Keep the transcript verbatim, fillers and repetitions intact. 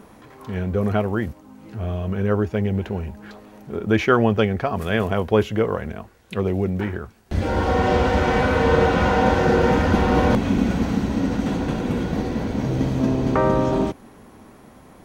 and don't know how to read, um, and everything in between. They share one thing in common. They don't have a place to go right now, or they wouldn't be here.